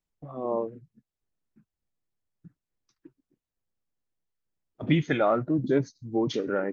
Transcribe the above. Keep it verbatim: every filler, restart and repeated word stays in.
हाँ। अभी फिलहाल तो जस्ट वो चल रहा है